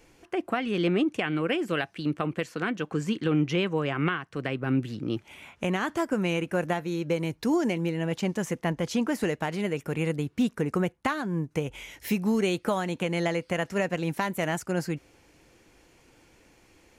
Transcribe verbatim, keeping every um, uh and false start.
E quali elementi hanno reso la Pimpa un personaggio così longevo e amato dai bambini? È nata, come ricordavi bene tu, nel millenovecentosettantacinque sulle pagine del Corriere dei Piccoli. Come tante figure iconiche nella letteratura per l'infanzia nascono sui